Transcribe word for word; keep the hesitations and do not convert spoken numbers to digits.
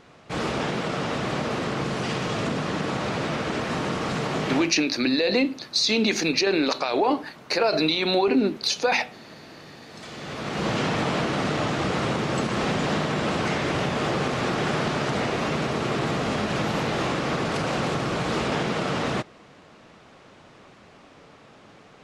D wicc n tmellalin, sin ifenǧalen n lqahwa, kraḍ n yimuren n tteffaḥ,